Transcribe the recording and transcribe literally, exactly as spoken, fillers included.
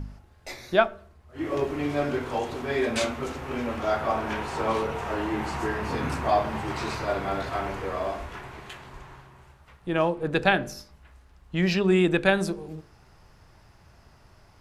Yep. Are you opening them to cultivate and then put, putting them back on, and if so, are you experiencing problems with just that amount of time that they're off? You know, it depends. Usually it depends.